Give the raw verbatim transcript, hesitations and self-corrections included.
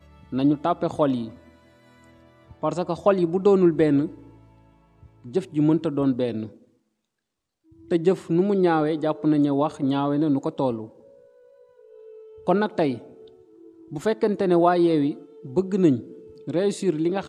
nañu tàppe xol yi parce que xol yi bu doonul benn jëf ji mënta doon benn te jëf nu mu ñaawee jàpp nañu wax ñaawe na nu ko tollu kon nag tey bu fekkente ne waa Yewwi bëgg nañ réussir li nga